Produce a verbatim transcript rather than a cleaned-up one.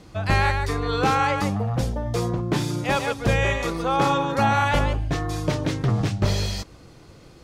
Acting like everything was alright.